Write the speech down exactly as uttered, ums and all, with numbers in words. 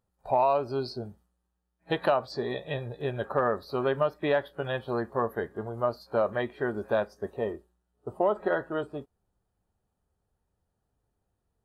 pauses and hiccups in, in the curves. So they must be exponentially perfect, and we must uh, make sure that that's the case. The fourth characteristic